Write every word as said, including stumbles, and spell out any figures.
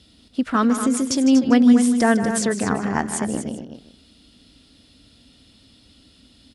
He promises it to me when he's done with Sir Galahad, said Amy.